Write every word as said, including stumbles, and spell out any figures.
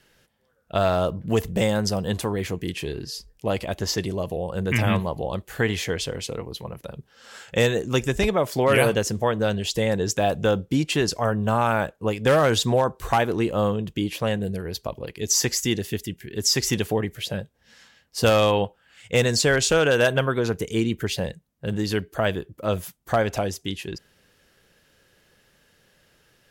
uh, with bans on interracial beaches, like at the city level and the mm-hmm. town level. I'm pretty sure Sarasota was one of them. And like the thing about Florida yeah. that's important to understand is that the beaches are not like, there is more privately owned beach land than there is public. It's sixty to fifty, it's sixty to forty percent. So, and in Sarasota, that number goes up to eighty percent. And these are private of privatized beaches.